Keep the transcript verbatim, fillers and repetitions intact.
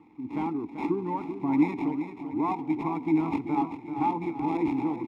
and founder of True North Financial. Rob will be talking to us about how he applies his